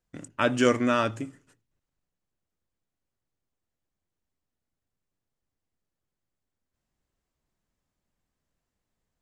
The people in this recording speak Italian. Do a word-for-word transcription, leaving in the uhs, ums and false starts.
aggiornati.